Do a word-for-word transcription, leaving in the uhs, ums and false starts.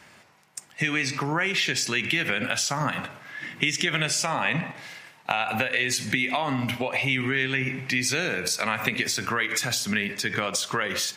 who is graciously given a sign. He's given a sign uh, that is beyond what he really deserves. And I think it's a great testimony to God's grace